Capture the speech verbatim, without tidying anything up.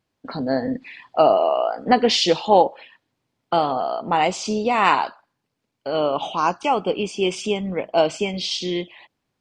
可能呃那个时候呃马来西亚呃华教的一些先人呃先师